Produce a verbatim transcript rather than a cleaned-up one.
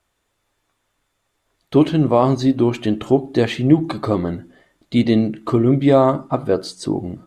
Dorthin waren sie durch den Druck der Chinook gekommen, die den Columbia abwärts zogen.